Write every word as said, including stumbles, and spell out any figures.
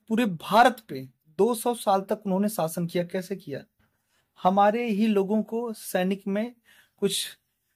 पूरे भारत पे दो सौ साल तक उन्होंने शासन किया। कैसे किया? हमारे ही लोगों को सैनिक में कुछ